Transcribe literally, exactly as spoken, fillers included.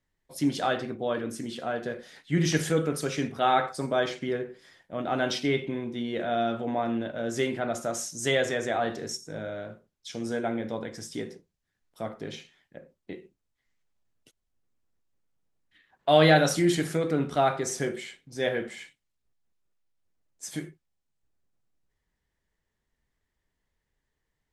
ziemlich alte Gebäude und ziemlich alte jüdische Viertel, zum Beispiel in Prag zum Beispiel und anderen Städten, die, äh, wo man äh, sehen kann, dass das sehr, sehr, sehr alt ist, äh, schon sehr lange dort existiert, praktisch. Oh ja, das jüdische Viertel in Prag ist hübsch, sehr hübsch. Es fü-